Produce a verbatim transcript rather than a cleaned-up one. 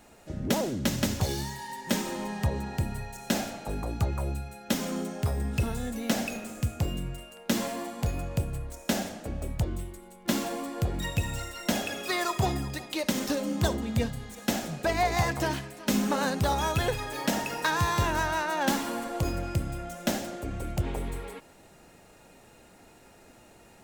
My darling, I